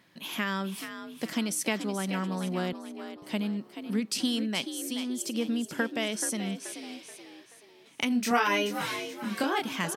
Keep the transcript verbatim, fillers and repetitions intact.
have the kind of schedule I normally would, kind of routine that seems to give me purpose and and drive. God has